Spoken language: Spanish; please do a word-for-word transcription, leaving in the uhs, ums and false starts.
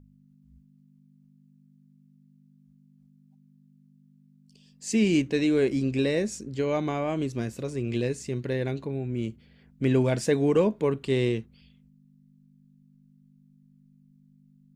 Sí, te digo, inglés, yo amaba a mis maestras de inglés, siempre eran como mi, mi lugar seguro porque